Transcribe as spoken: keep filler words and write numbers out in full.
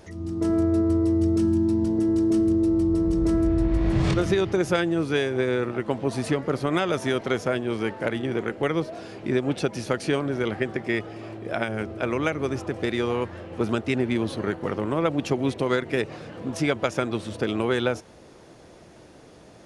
Han sido tres años de, de recomposición personal, ha sido tres años de cariño y de recuerdos y de muchas satisfacciones de la gente que a, a lo largo de este periodo pues mantiene vivo su recuerdo, ¿no? Da mucho gusto ver que sigan pasando sus telenovelas.